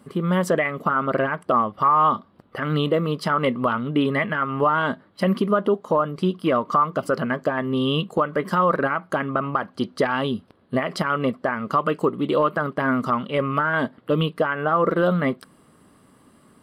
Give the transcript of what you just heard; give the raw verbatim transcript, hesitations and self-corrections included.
ที่แม่แสดงความรักต่อพ่อทั้งนี้ได้มีชาวเน็ตหวังดีแนะนำว่าฉันคิดว่าทุกคนที่เกี่ยวข้องกับสถานการณ์นี้ควรไปเข้ารับการบำบัดจิตใจและชาวเน็ตต่างเข้าไปขุดวิดีโอต่างๆของเอมม่าโดยมีการเล่าเรื่องใน